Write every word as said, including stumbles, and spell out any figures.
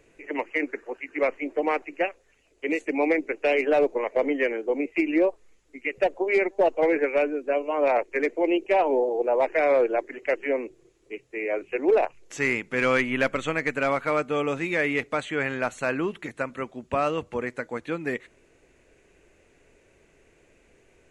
Tenemos gente positiva asintomática, que en este momento está aislado con la familia en el domicilio y que está cubierto a través de radios de llamadas telefónicas o la bajada de la aplicación este, al celular. Sí, pero ¿y la persona que trabajaba todos los días? ¿Hay espacios en la salud que están preocupados por esta cuestión de